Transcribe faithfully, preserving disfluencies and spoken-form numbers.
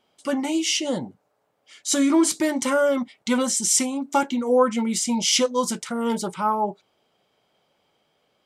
explanation. So you don't spend time giving us the same fucking origin we've seen shitloads of times of how